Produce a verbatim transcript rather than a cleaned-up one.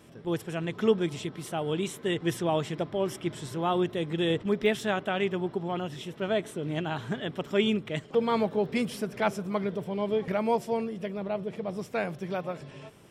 Były specjalne kluby, gdzie się pisało listy, wysyłało się do Polski, przysyłały te gry. Mój pierwszy Atari to był kupowany oczywiście z Peweksu, nie, na pod choinkę. Tu mam około pięćset kaset magnetofonowych, gramofon i tak naprawdę chyba zostałem w tych latach